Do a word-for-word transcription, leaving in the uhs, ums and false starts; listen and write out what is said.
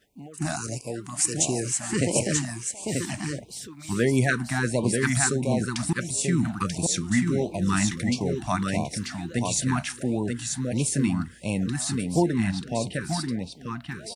I can't both said cheers. Well, there you have it, guys. That was there you have it, guys. That was episode two of the Cerebral Mind Control Podcast. Thank you so much for listening and listening supporting this podcast.